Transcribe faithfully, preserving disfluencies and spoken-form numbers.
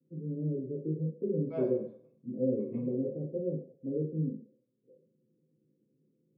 Não, já tem muita experiência É, já. É, não uhum. dá mais pra falar. Mas assim,